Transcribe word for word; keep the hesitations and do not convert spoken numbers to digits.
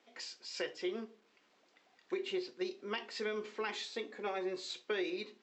setting, which is the maximum flash synchronizing speed